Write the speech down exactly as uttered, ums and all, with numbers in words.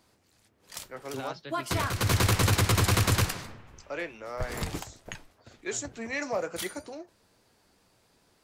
Watch out! अरे nice, इसने grenade मारा था, देखा तू?